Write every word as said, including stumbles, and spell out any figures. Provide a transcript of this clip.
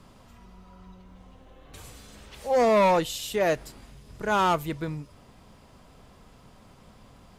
O, shit! Prawie bym...